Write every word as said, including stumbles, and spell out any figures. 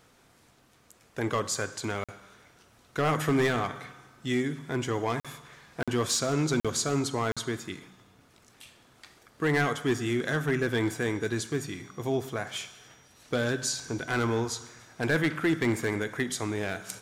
Then God said to Noah, "Go out from the ark, you and your wife, and your sons and your sons' wives with you. Bring out with you every living thing that is with you, of all flesh, birds and animals, and every creeping thing that creeps on the earth.